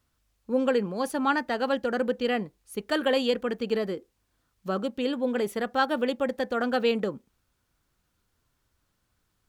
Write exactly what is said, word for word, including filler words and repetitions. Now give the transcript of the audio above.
உங்களின் மோசமான தகவல்தொடர்பு திறன் சிக்கல்களை ஏற்படுத்துகிறது, வகுப்பில் உங்களை சிறப்பாக வெளிப்படுத்தத் தொடங்க வேண்டும்.